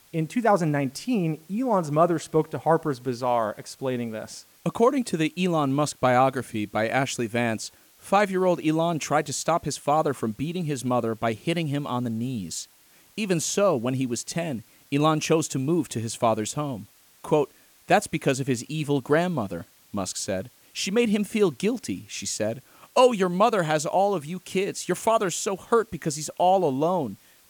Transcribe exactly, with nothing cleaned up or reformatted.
In two thousand nineteen, Elon's mother spoke to Harper's Bazaar explaining this. According to the Elon Musk biography by Ashley Vance, five-year-old Elon tried to stop his father from beating his mother by hitting him on the knees. Even so, when he was ten, Elon chose to move to his father's home. Quote, "That's because of his evil grandmother," Musk said. "She made him feel guilty," she said. "Oh, your mother has all of you kids. Your father's so hurt because he's all alone.